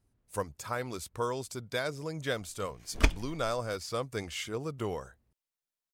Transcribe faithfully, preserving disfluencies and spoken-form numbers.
From timeless pearls to dazzling gemstones, Blue Nile has something she'll adore.